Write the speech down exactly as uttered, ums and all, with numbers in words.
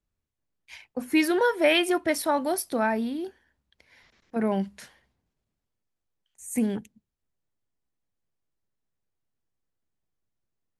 Eu fiz uma vez e o pessoal gostou. Aí, pronto. Sim.